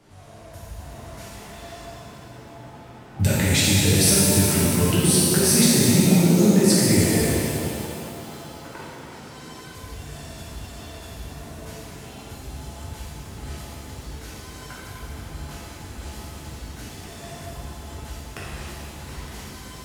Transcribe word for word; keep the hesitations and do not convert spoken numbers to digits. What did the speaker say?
Dacă ești interesat de vreun produs, găsește linkul în descriere.